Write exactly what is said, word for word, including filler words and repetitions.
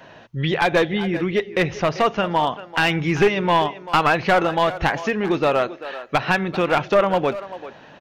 بی‌ادبی روی احساسات ما، انگیزه ما، عملکرد ما تأثیر میگذارد و همینطور رفتار ما با